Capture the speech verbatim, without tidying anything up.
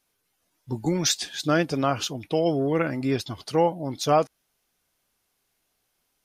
Begûnst sneintenachts om tolve oere en giest noch troch oant saterdeitemoarn.